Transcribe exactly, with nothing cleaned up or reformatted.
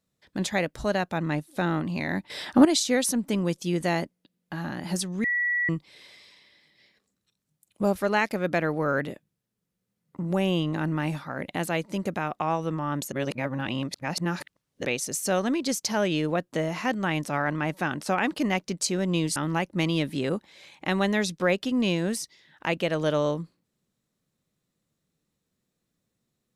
I'm going to try to pull it up on my phone here. I want to share something with you that uh, has really, well, for lack of a better word, weighing on my heart as I think about all the moms that really ever not aimed not the basis. So let me just tell you what the headlines are on my phone. So I'm connected to a news phone like many of you. And when there's breaking news, I get a little